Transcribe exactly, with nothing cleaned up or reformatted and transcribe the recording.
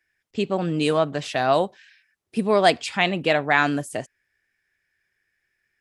people knew of the show, people were like trying to get around the system.